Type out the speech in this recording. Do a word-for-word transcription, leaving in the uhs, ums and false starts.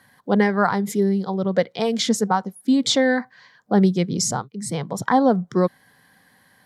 Whenever I'm feeling a little bit anxious about the future, let me give you some examples. I love Brooke.